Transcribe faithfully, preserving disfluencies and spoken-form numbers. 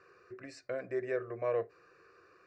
plus un derrière le Maroc.